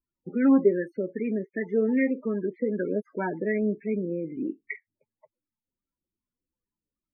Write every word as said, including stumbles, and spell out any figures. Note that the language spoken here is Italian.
Conclude la sua prima stagione riconducendo la squadra in Premier League.